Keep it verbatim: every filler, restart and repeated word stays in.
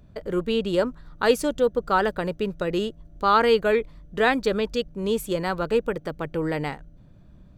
Rubidium ஐசோடோப்புக் காலக்கணிப்பின்படி, பாறைகள் trondhjemitic knees என வகைப்படுத்தப்பட்டுள்ளன.